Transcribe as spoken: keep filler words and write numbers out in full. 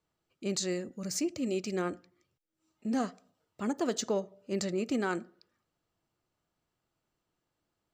என்று ஒரு சீட்டை நீட்டினான். இந்தா பணத்தை வச்சுக்கோ என்று நீட்டினான்.